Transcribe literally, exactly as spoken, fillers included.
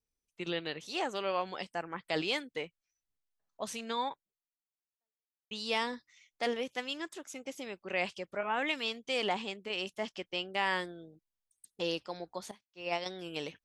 la energía, solo vamos a estar más caliente. O si no, día, tal vez también otra opción que se me ocurre es que probablemente la gente estas que tengan eh, como cosas que hagan en el